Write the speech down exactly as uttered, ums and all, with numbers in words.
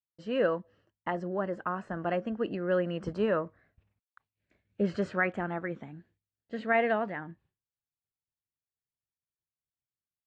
you as what is awesome. But I think what you really need to do is just write down everything. Just write it all down.